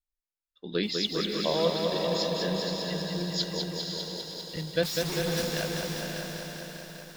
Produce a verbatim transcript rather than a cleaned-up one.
Police report the incident in Minsk. Investigate.